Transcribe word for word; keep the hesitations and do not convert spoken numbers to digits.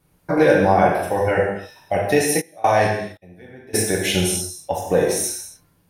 Widely admired for her artistic eye and vivid descriptions of place.